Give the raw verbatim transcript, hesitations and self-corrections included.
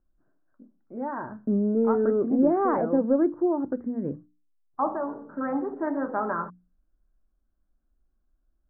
yeah. new opportunity. Yeah, too. It's a really cool opportunity. Also, Corinne just turned her phone off.